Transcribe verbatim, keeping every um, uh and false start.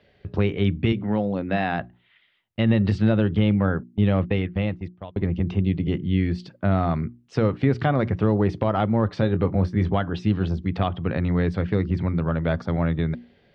play a big role in that. And then just another game where, you know, if they advance, he's probably going to continue to get used. Um, so it feels kind of like a throwaway spot. I'm more excited about most of these wide receivers, as we talked about anyway. So I feel like he's one of the running backs I want to get in there.